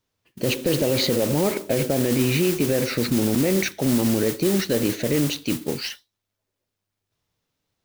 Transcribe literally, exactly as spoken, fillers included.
Després de la seva mort es van erigir diversos monuments commemoratius de diferents tipus.